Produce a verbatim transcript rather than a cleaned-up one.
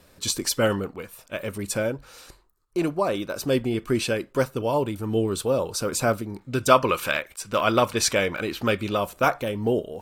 just experiment with at every turn. In a way, that's made me appreciate Breath of the Wild even more as well. So it's having the double effect that I love this game and it's made me love that game more.